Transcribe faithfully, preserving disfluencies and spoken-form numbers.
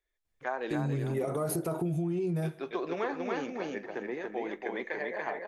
Cara, ele, e ele, agora você tá com ruim, né? Eu tô, não é ruim, não é ruim, cara. Ele também é bom, ele também carrega.